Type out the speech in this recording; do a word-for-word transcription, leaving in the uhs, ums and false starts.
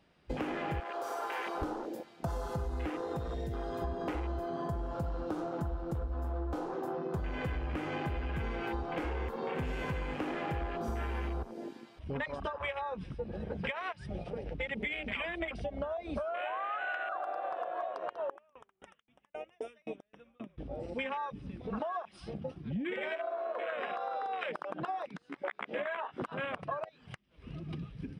Next up we have Gasp. It'd be in crew, make some noise. We have Moss. Yeah. Some noise. Yeah. Alright.